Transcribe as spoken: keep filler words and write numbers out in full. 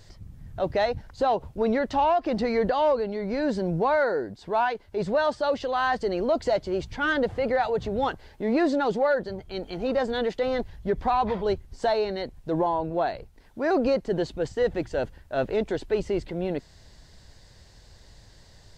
Okay, so when you're talking to your dog and you're using words, right? He's well socialized and he looks at you, he's trying to figure out what you want. You're using those words and, and, and he doesn't understand, you're probably saying it the wrong way. We'll get to the specifics of, of interspecies communication.